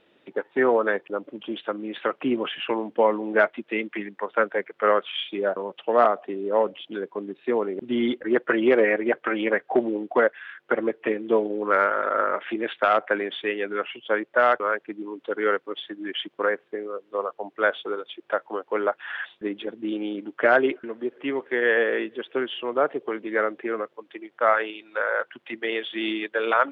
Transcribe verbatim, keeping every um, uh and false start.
Da un punto di vista amministrativo si sono un po' allungati i tempi, l'importante è che però ci siano trovati oggi nelle condizioni di riaprire e riaprire comunque permettendo una fine estate all'insegna della socialità, anche di un ulteriore presidio di sicurezza in una zona complessa della città come quella dei Giardini Ducali. L'obiettivo che i gestori si sono dati è quello di garantire una continuità in uh, tutti i mesi dell'anno.